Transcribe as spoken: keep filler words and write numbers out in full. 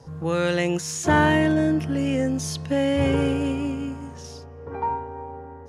whirling silently in space.